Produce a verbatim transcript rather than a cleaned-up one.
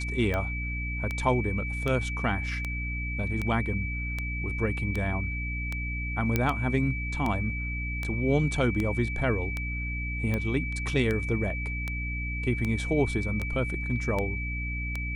ear had told him at the first crash that his wagon was breaking down, and without having time to warn Toby of his peril, he had leaped clear of the wreck, keeping his horses under perfect control.